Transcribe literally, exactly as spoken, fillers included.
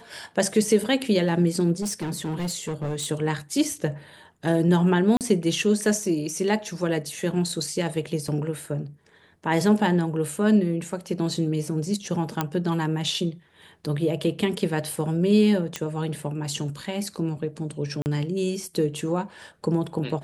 Parce que c'est vrai qu'il y a la maison de disque, hein, si on reste sur, euh, sur l'artiste, euh, normalement, c'est des choses, ça, c'est, c'est là que tu vois la différence aussi avec les anglophones. Par exemple, un anglophone, une fois que tu es dans une maison de disque, tu rentres un peu dans la machine. Donc, il y a quelqu'un qui va te former, euh, tu vas avoir une formation presse, comment répondre aux journalistes, tu vois, comment te Mm. comporter